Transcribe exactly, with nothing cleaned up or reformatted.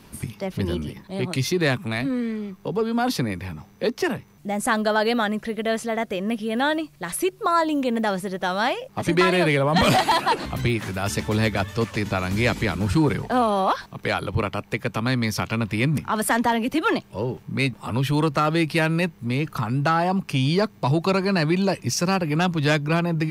ඒ කිසි දෙයක් නැහැ. ඔබ විමර්ශනයට යනවා. එච්චරයි. දැන් සංග වගේ අනිත් ක්‍රිකටර්ස්ලාටත් එන්න කියනවානේ. ලසිත් මාලින්ගෙන් දවසට තමයි අපි බේරේද කියලා මම බලනවා. අපි දෙදාස් එකොළහ ගත්තොත් ඒ තරංගේ අපි අනුශූරයෝ. ඔව්. අපේ අල්ලපු රටත් එක්ක තමයි මේ සටන තියෙන්නේ. අවසන් තරඟේ තිබුණේ. ඔව්. මේ අනුශූරතාවය කියන්නේත් මේ කණ්ඩායම් කීයක් පහු කරගෙන ඇවිල්ලා ඉස්සරහට ගෙනාපු ජයග්‍රහණයක්ද